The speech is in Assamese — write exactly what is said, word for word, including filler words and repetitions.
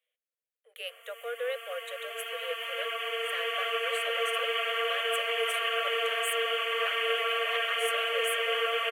গেংটকৰ দৰে পৰ্যটনস্থলী এখনত যান-বাহনৰ চলাচল ইমান যে বিশৃংখলিত আছিল তাক লৈ পেলাই আচৰিত হৈছিল।